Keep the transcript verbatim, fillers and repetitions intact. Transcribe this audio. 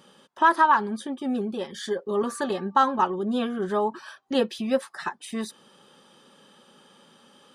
普拉塔瓦农村居民点是俄罗斯联邦瓦罗涅日州列皮约夫卡区